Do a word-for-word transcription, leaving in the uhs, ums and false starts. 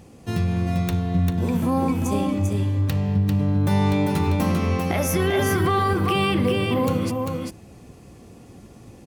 Au vanter, est-ce le vent qui les pose?